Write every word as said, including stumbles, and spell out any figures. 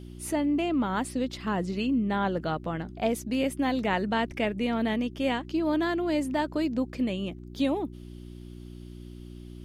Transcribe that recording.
Sunday ਮਾਸ ਵਿੱਚ ਹਾਜ਼ਰੀ ਨਾ ਲਗਾ ਪਾਉਣਾ। ਐਸ ਬੀ ਐਸ ਨਾਲ ਗੱਲਬਾਤ ਕਰਦਿਆਂ ਉਹਨਾਂ ਨੇ ਕਿਹਾ ਕਿ ਉਹਨਾਂ ਨੂੰ ਇਸ ਦਾ ਕੋਈ ਦੁੱਖ ਨਹੀਂ ਹੈ। ਕਿਉਂ?